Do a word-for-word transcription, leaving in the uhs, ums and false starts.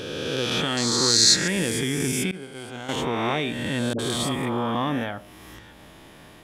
the triangle where the screen is, so you can see there's an actual light and there's something going on there.